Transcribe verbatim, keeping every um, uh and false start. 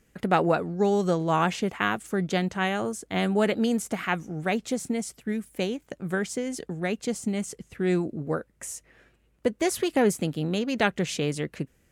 about what role the law should have for Gentiles and what it means to have righteousness through faith versus righteousness through works. But this week I was thinking maybe Doctor Shazer could